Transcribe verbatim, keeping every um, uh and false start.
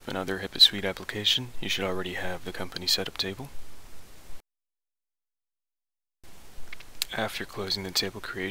Another HIPAA Suite application, you should already have the company setup table. After closing the table creation,